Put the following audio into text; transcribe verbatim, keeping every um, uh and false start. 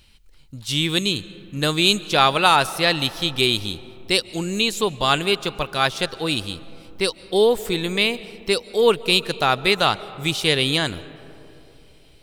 जीवनी नवीन चावला आसेआ लिखी गेई ही ते उन्नी सौ बानुएं च प्रकाशत होई ही ते ओह् फिल्में ते होर केईं कताबें दा विशे रेहियां न।